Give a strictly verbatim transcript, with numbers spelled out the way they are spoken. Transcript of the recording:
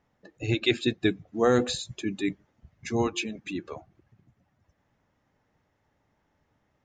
He gifted the works to the Georgian people.